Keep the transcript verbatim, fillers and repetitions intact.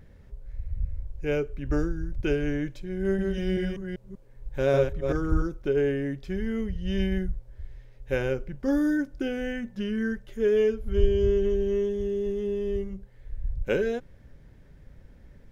Happy birthday to you. Happy birthday to you. Happy birthday, dear Kevin.